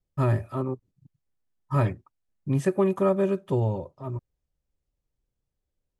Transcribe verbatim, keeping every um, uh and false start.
はい。あの、はい。ニセコに比べると、あの、